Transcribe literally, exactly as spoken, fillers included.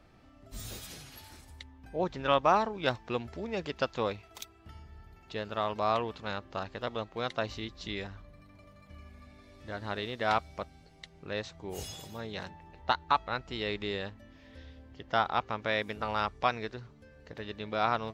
Oh, jenderal baru ya, belum punya kita coy. Jenderal baru ternyata, kita belum punya Taishichi ya. Dan hari ini dapat, let's go, lumayan. Kita up nanti ya ide ya. Kita up sampai bintang delapan gitu. Kita jadi bahan